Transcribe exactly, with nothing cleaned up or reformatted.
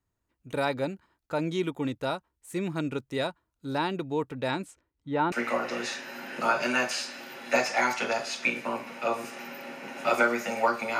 dragon, ಕಂಗೀಲು ಕುಣಿತ, ಸಿಂಹ ನೃತ್ಯ, land boat dance, ಯಾನ್